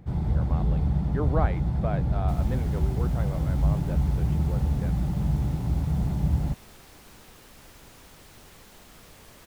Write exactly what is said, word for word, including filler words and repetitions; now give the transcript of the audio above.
Air modeling. You're right, but uh, a minute ago we were talking about my mom's episode. She wasn't dead.